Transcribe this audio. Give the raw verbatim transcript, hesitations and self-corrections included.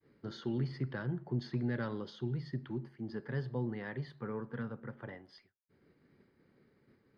Els sol·licitants consignaran la sol·licitud fins a tres balnearis per ordre de preferència.